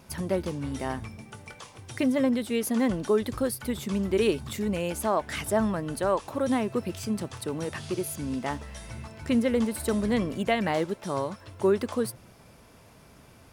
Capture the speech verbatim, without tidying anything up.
전달됩니다. 퀸즐랜드주에서는 골드코스트 주민들이 주 내에서 가장 먼저 코로나십구 백신 접종을 받게 됐습니다. 퀸즐랜드주 정부는 이달 말부터 골드코스트